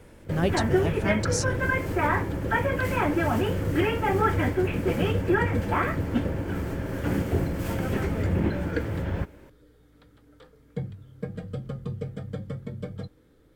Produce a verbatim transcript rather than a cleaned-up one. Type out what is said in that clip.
Nightmare fantasy.